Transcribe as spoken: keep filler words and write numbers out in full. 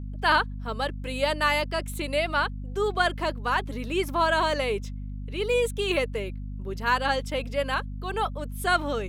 तऽ हमर प्रिय नायकक सिनेमा दू बरखक बाद रिलीज भऽ रहल अछि। रिलीज की हेतैक, बुझा रहल छैक जेना कोनो उत्सव होय।